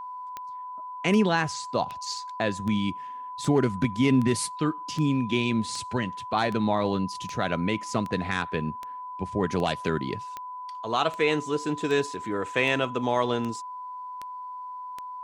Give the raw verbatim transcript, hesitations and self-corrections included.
Any last thoughts as we sort of begin this thirteen-game sprint by the Marlins to try to make something happen before July thirtieth? A lot of fans listen to this. If you're a fan of the Marlins,